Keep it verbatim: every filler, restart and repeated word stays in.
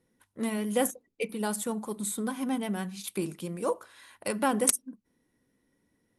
E, lazer epilasyon konusunda hemen hemen hiç bilgim yok. E, ben de